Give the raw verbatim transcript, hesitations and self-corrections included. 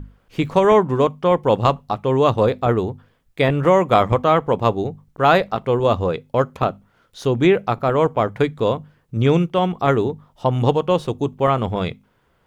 শিখৰৰ দূৰত্বৰ প্ৰভাৱ আঁতৰোৱা হয় আৰু কেন্দ্ৰৰ গাঢ়তাৰ প্ৰভাৱো প্ৰায় আঁতৰোৱা হয়, অৰ্থাৎ ছবিৰ আকাৰৰ পাৰ্থক্য নূন্যতম আৰু সম্ভৱতঃ চকুত পৰা নহয়।